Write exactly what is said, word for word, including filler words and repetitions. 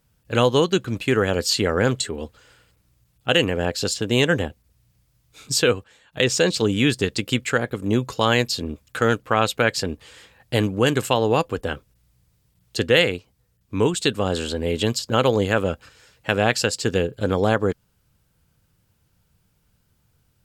And although the computer had a C R M tool, I didn't have access to the internet. So I essentially used it to keep track of new clients and current prospects and, and when to follow up with them. Today, most advisors and agents not only have a have access to the an elaborate